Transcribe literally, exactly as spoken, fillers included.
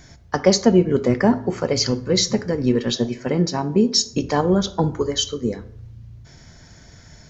Aquesta biblioteca ofereix el préstec de llibres de diferents àmbits i taules on poder estudiar.